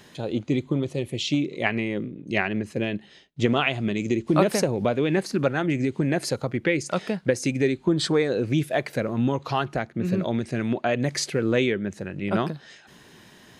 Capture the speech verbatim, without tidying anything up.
يقدر يكون مثلا في شيء يعني يعني مثلا جماعي هم يقدر يكون أوكي. نفسه باي ذا واي نفس البرنامج يقدر يكون نفسه كوبي بيست بس يقدر يكون شويه يضيف اكثر او مور كونتاكت مثلا او مثلا نكسترا لاير مثلا يو نو